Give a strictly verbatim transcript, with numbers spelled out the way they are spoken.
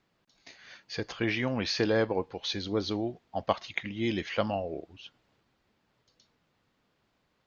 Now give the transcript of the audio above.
Cette région est célèbre pour ses oiseaux, en particulier les flamants roses.